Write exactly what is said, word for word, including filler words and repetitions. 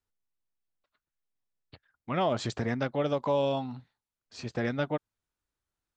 Bueno, si estarían de acuerdo con, si estarían de acuerdo